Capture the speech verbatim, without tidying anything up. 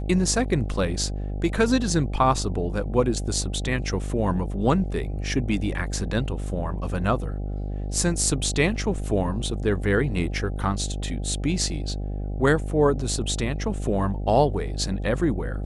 In the second place, because it is impossible that what is the substantial form of one thing should be the accidental form of another, since substantial forms of their very nature constitute species, wherefore the substantial form always and everywhere